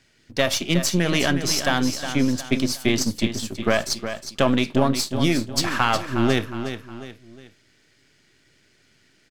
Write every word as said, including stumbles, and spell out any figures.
Does she intimately understand humans' biggest fears and deepest regrets? Dominique wants you to have lived.